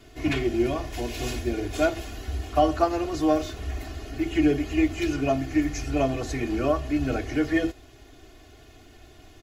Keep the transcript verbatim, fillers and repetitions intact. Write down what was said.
geliyor porsiyonluk diyerrekten. Kalkanlarımız var. bir kilo, bir kilo iki yüz gram, bir kilo üç yüz gram arası geliyor. bin lira kilo fiyat.